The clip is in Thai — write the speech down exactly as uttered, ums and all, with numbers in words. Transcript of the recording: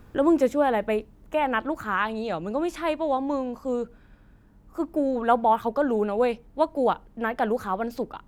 แล้วมึงจะช่วยอะไรไปแก้นัดลูกค้าอย่างนี้เหรอมันก็ไม่ใช่ป่ะวะมึงคือคือกูแล้วบอสเขาก็รู้นะเว้ยว่ากูอะนัดกับลูกค้าวันศุกร์อะ